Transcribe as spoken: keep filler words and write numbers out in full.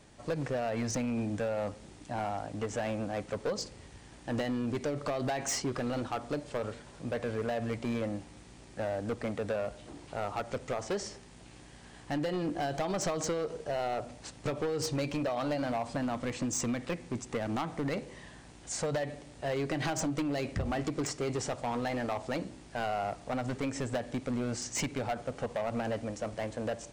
plug uh, using the uh, design I proposed, and then without callbacks you can run hot plug for better reliability and uh, look into the uh, hot plug process. And then uh, Thomas also uh, proposed making the online and offline operations symmetric, which they are not today, so that uh, you can have something like uh, multiple stages of online and offline. Uh, one of the things is that people use C P U hot plug for power management sometimes, and that's